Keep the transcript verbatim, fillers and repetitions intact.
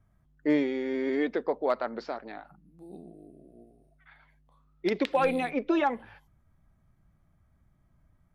Itu kekuatan besarnya. Itu poinnya, itu yang